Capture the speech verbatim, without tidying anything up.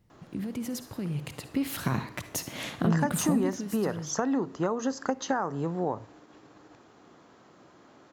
über dieses Projekt befragt. Не хочу я Сбер. Салют, я уже скачал его.